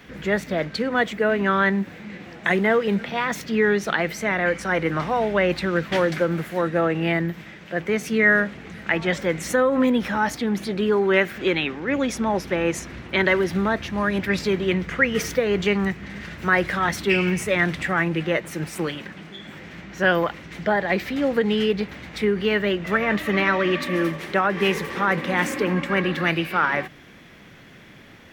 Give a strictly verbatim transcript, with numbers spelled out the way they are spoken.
Just had too much going on. I know in past years I've sat outside in the hallway to record them before going in, but this year I just had so many costumes to deal with in a really small space, and I was much more interested in pre-staging my costumes and trying to get some sleep. So, but I feel the need to give a grand finale to Dog Days of Podcasting twenty twenty-five.